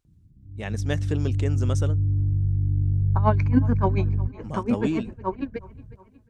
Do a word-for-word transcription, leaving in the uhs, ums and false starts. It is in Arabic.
يعني سمعتِ فيلم الكنز مثلًا؟ آه، الكنز طويل، ما طويل بجد طويل. طويل ب